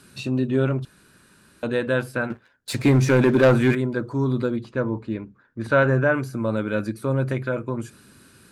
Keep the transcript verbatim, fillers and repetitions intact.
Şimdi diyorum ki müsaade edersen çıkayım şöyle biraz yürüyeyim de Kuğulu'da bir kitap okuyayım. Müsaade eder misin bana birazcık? Sonra tekrar konuş.